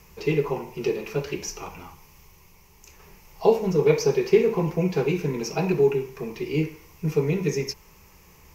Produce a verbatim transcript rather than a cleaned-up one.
Telekom Internetvertriebspartner. Auf unserer Webseite telekom punkt tarife Bindestrich angebote punkt de informieren wir Sie